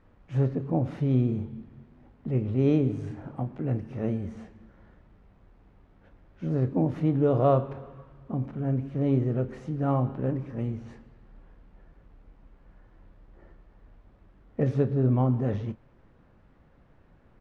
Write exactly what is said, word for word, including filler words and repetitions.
Je te confie l'Église en pleine crise. Je te confie l'Europe en pleine crise et l'Occident en pleine crise. Elle se te demande d'agir.